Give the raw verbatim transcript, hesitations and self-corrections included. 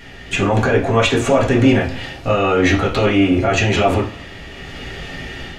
Un om care cunoaște foarte bine uh, jucătorii agenți la vârf.